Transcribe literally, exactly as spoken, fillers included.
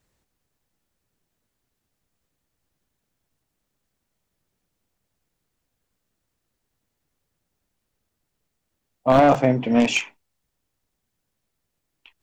اه فهمت ماشي.